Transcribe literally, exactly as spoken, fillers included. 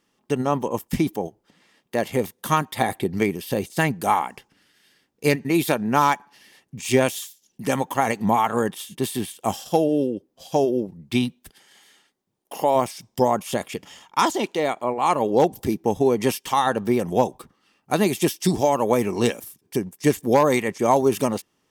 the number of people that have contacted me to say, thank God. And these are not just Democratic moderates. This is a whole, whole deep cross broad section. I think there are a lot of woke people who are just tired of being woke. I think it's just too hard a way to live, to just worry that you're always going to